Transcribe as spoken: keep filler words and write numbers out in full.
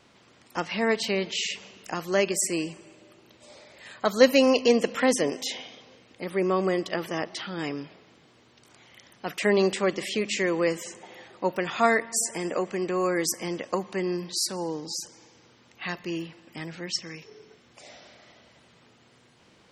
of heritage, of legacy, of living in the present every moment of that time, of turning toward the future with open hearts and open doors and open souls. Happy anniversary.